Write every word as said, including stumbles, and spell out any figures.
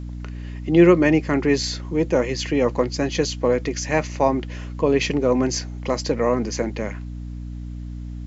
In Europe, many countries with a history of consensus politics have formed coalition governments clustered around the center.